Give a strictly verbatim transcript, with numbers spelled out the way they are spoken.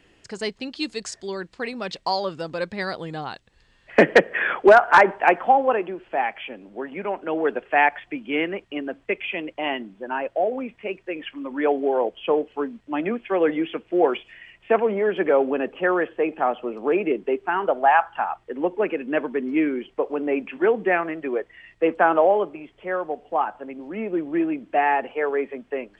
Because I think you've explored pretty much all of them, but apparently not. Well, I, I call what I do faction, where you don't know where the facts begin and the fiction ends. And I always take things from the real world. So for my new thriller, Use of Force, several years ago when a terrorist safe house was raided, they found a laptop. It looked like it had never been used, but when they drilled down into it, they found all of these terrible plots. I mean, really, really bad, hair-raising things.